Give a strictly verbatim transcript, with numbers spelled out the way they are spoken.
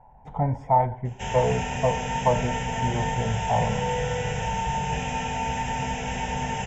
to coincide with those of further European colonies.